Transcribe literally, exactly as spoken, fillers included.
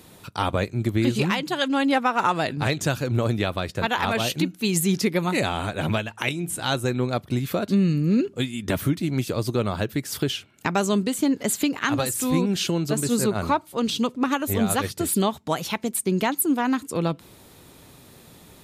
arbeiten gewesen. Richtig, einen Tag im neuen Jahr war er arbeiten. Einen Tag im neuen Jahr war ich dann arbeiten. Hat er einmal Stippvisite gemacht. Ja, da haben wir eine eins A-Sendung abgeliefert. Mhm. Und da fühlte ich mich auch sogar noch halbwegs frisch. Aber so ein bisschen, es fing an, Aber dass, du, fing schon so, dass du so Kopf- und Schnuppen hattest ja, und sagtest richtig. noch, boah, ich habe jetzt den ganzen Weihnachtsurlaub